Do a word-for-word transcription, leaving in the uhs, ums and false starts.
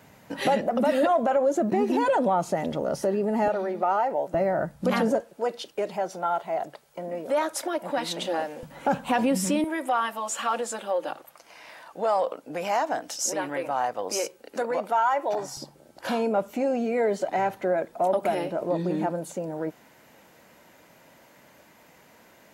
But, but no, but it was a big hit in Los Angeles. It even had a revival there, which is a, which it has not had in New York. That's my question. Have you seen revivals? How does it hold up? Well, we haven't seen Nothing. revivals. The revivals came a few years after it opened. Okay. Well, mm-hmm. we haven't seen a revival.